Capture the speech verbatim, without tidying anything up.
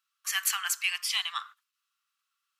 senza una spiegazione, ma